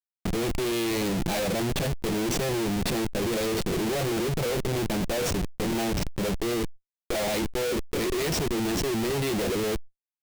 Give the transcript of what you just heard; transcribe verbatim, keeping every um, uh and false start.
Tuve que agarrar mucha experiencia y mucha mentalidad de eso. Y bueno, me gusta ver que me encantaba ese tema, creo que trabajé por tres meses, dos meses y medio y ya luego